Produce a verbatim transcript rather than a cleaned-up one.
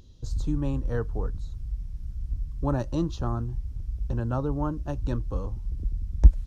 has two main airports, one at Incheon and another one at Gimpo.